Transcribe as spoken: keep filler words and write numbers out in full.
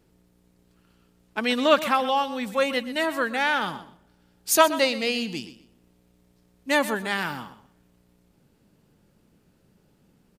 I mean, look how long we've waited. Never now. Someday maybe. Never now.